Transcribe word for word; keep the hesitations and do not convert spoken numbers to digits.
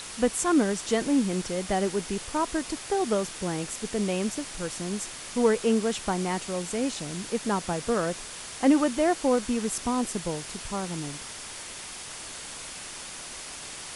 But Somers gently hinted that it would be proper to fill those blanks with the names of persons who were English by naturalization, if not by birth, and who would therefore be responsible to Parliament.